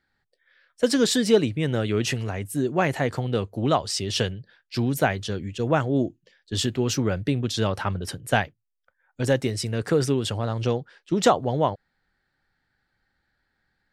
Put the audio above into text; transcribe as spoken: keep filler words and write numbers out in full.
在这个世界里面呢，有一群来自外太空的古老邪神，主宰着宇宙万物，只是多数人并不知道他们的存在。而在典型的克苏鲁神话当中，主角往往